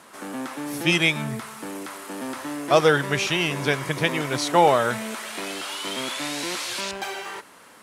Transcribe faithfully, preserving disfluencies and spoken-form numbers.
feeding other machines and continuing to score.